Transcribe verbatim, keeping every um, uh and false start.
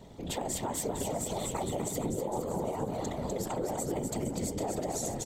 Trespassing against the innocent, just disturbance.